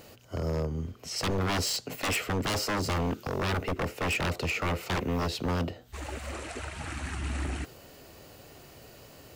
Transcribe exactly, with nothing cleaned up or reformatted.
Um, some of us fish from vessels, and a lot of people fish off the shore fighting this mud.